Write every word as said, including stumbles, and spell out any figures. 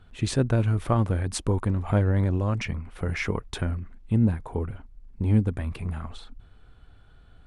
She said that her father had spoken of hiring a lodging for a short term in that quarter, near the banking house.